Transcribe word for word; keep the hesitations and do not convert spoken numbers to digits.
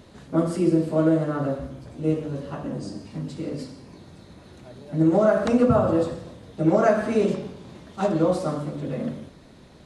One season following another, laden with happiness and tears. And the more I think about it, the more I feel I've lost something today.